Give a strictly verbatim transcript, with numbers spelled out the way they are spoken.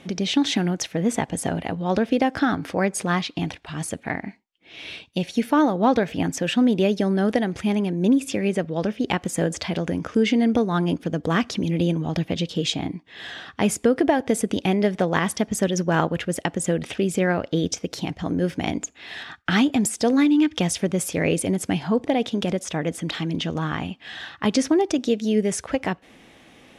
Additional show notes for this episode at waldorfy.com forward slash anthroposopher. If you follow Waldorfy on social media, you'll know that I'm planning a mini-series of Waldorfy episodes titled Inclusion and Belonging for the Black Community in Waldorf Education. I spoke about this at the end of the last episode as well, which was episode three oh eight, The Camp Hill Movement. I am still lining up guests for this series, and it's my hope that I can get it started sometime in July. I just wanted to give you this quick update.